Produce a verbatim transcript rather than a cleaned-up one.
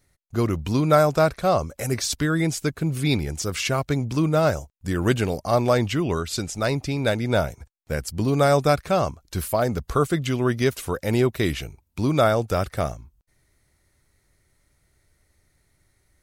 Go to Blue Nile dot com and experience the convenience of shopping Blue Nile, the original online jeweler since nineteen ninety-nine. That's Blue Nile dot com to find the perfect jewelry gift for any occasion. Blue Nile dot com.